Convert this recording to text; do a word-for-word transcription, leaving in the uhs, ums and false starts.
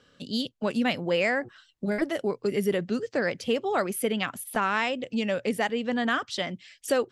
eat, what you might wear. Where the, is it a booth or a table? Are we sitting outside? You know, is that even an option? So